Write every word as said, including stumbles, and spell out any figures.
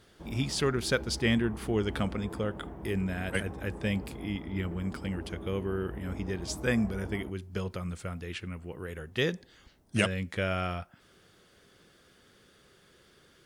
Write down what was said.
He sort of set the standard for the company clerk in that right. I, I think, he, you know, when Klinger took over, you know, he did his thing, but I think it was built on the foundation of what Radar did. Yep. I think, uh,